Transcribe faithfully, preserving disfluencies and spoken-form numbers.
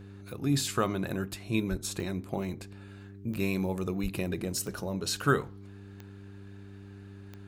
at least from an entertainment standpoint, game over the weekend against the Columbus Crew.